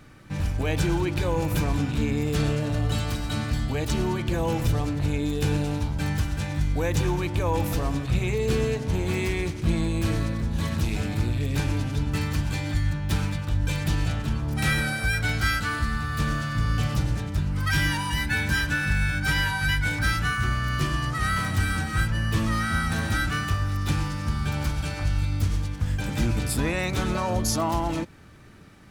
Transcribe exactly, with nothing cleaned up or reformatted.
Where do we go from here? Where do we go from here? Where do we go from here? here, here, here. If you could sing an old song